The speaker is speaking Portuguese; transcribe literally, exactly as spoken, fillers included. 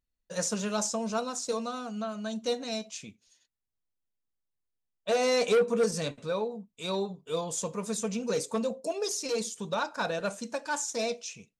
essa geração já nasceu na, na, na internet. É, eu, por exemplo, eu, eu, eu sou professor de inglês. Quando eu comecei a estudar, cara, era fita cassete.